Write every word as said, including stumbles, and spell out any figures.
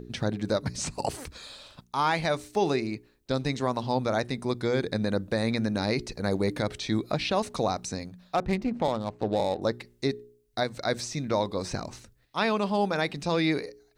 and try to do that myself. I have fully done things around the home that I think look good, and then a bang in the night, and I wake up to a shelf collapsing, a painting falling off the wall. Like it, I've I've seen it all go south. I own a home, and I can tell you,